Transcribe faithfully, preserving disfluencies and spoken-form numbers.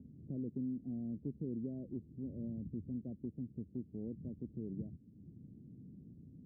था, लेकिन आ, कुछ एरिया इस ट्यूशन का ट्यूशन फिफ्टी फोर का कुछ एरिया